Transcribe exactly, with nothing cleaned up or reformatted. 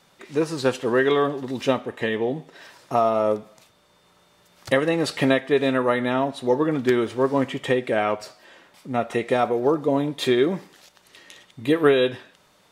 This is just a regular little jumper cable. Uh, everything is connected in it right now. So what we're going to do is we're going to take out, not take out, but we're going to get rid